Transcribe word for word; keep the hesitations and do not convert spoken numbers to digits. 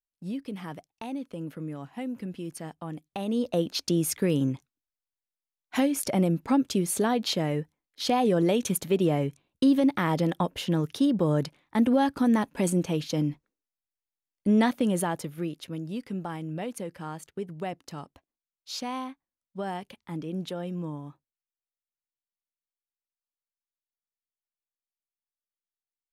You can have anything from your home computer on any H D screen. Host an impromptu slideshow, share your latest video, even add an optional keyboard and work on that presentation. Nothing is out of reach when you combine Motocast with WebTop. Share, work and enjoy more.